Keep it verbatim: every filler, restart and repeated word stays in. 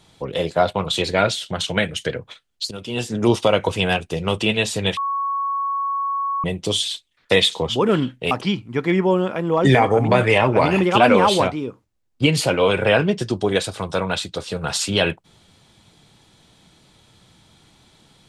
El gas, bueno, si es gas, más o menos, pero si no tienes luz para cocinarte, no tienes energía, alimentos frescos, Bueno, en- eh, aquí, yo que vivo en lo la alto, a mí bomba no, de a mí no me agua, llegaba ni claro, o agua, sea, tío. piénsalo, ¿realmente tú podrías afrontar una situación así al